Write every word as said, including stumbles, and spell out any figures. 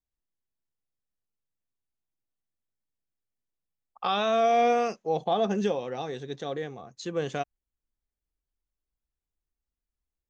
啊，我滑了很久，然后也是个教练嘛，基本上